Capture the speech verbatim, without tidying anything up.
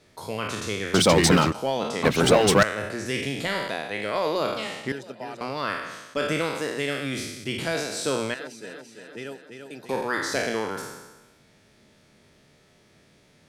quantitative results and not qualitative results, right? Because they can count that. They go, oh, look, yeah. here's the bottom line. But they don't, they don't use, because it's so massive, they don't, they don't incorporate second order